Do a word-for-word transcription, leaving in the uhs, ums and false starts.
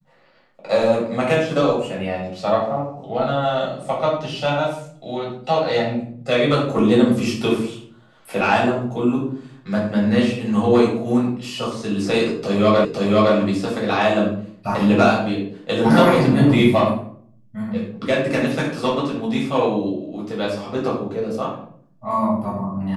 آه، ما كانش ده اوبشن يعني بصراحة، وانا فقدت الشغف وط... يعني تقريبا كلنا، مفيش طفل في العالم كله ما تمناش ان هو يكون الشخص اللي سايق الطيارة اللي بيسافر العالم، اللي صح. بقى بي... اللي حاجة مظبط بيحبوها. المضيفة. مم. بجد كان نفسك تظبط المضيفة و... وتبقى صاحبتك وكده، صح؟ اه طبعا يعني